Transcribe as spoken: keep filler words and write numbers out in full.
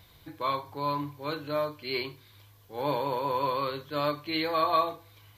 Pakom Hozaki Hozaki